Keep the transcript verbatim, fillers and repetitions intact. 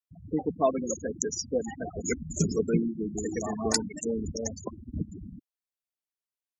think we're probably going to take this study back to the lead and get it on the